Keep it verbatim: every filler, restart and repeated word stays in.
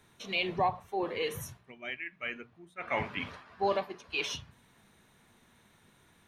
Education in Rockford is provided by the Coosa County Board of Education.